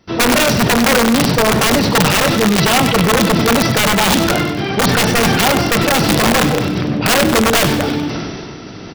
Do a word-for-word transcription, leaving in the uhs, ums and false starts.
पंद्रह सितंबर उन्नीस सौ अड़तालीस को भारत में निजाम के विरुद्ध पुलिस कार्यवाही कर उसका संस्थान सत्रह सितंबर को भारत में मिला दिया।